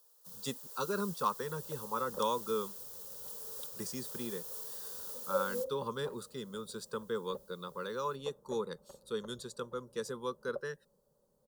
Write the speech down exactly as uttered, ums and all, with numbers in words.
जित अगर हम चाहते हैं ना कि हमारा डॉग डिसीज़ फ्री रहे, एंड तो हमें उसके इम्यून सिस्टम पे वर्क करना पड़ेगा, और ये कोर है। सो इम्यून सिस्टम पे हम कैसे वर्क करते हैं?